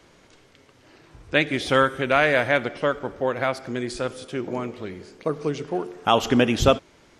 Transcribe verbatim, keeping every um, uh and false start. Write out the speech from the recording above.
Thank you, sir. Could I uh, have the clerk report House Committee Substitute one, please? Clerk, please report. House Committee Substitute